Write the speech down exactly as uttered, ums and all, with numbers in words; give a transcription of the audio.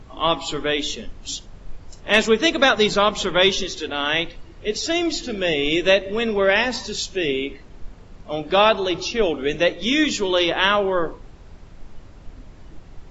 observations. As we think about these observations tonight, it seems to me that when we're asked to speak on godly children, that usually our